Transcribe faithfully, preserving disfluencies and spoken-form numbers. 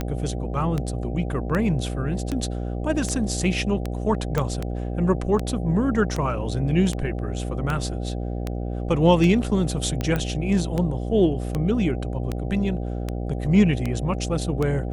psychophysical balance of the weaker brains, for instance, by the sensational court gossip and reports of murder trials in the newspapers for the masses. But while the influence of suggestion is on the whole familiar to public opinion, the community is much less aware